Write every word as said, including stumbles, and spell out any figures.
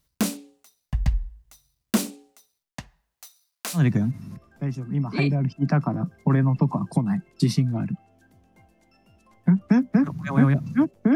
なりくん大丈夫、今ハイダール引いたから俺のとこは来ない、自信がある。えええおやおやおや